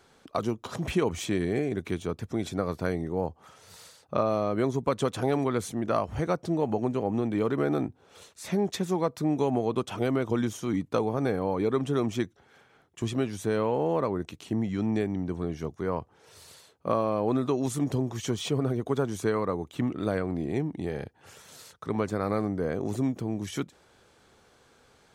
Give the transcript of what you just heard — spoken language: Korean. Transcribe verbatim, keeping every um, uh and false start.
아주 큰 피해 없이 이렇게 저 태풍이 지나가서 다행이고, 아, 명수 오빠 저 장염 걸렸습니다. 회 같은 거 먹은 적 없는데 여름에는 생채소 같은 거 먹어도 장염에 걸릴 수 있다고 하네요. 여름철 음식 조심해 주세요. 라고 이렇게 김윤래 님도 보내주셨고요. 아, 오늘도 웃음 덩크쇼 시원하게 꽂아주세요. 라고 김라영 님. 예. 그런 말 잘 안 하는데 웃음 덩크쇼